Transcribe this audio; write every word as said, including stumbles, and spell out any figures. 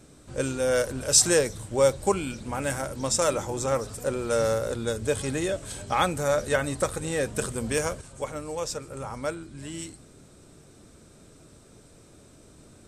الأسلاك وكل معناها مصالح وزارة الداخلية عندها يعني تقنيات تخدم بها، وإحنا نواصل العمل ل